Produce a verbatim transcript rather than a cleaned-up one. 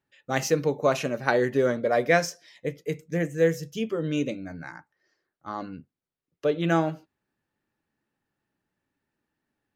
my simple question of how you're doing, but I guess it, it there's there's a deeper meaning than that. Um, but you know,